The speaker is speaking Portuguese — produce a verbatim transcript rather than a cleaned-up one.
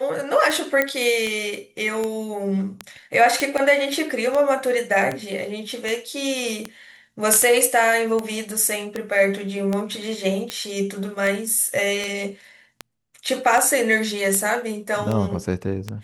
Eu não acho porque eu, eu acho que quando a gente cria uma maturidade, a gente vê que você está envolvido sempre perto de um monte de gente e tudo mais, é, te passa energia, sabe? Não, com Então, certeza.